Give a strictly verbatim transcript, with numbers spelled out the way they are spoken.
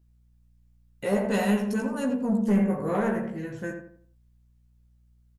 É perto, eu não lembro quanto tempo agora, que foi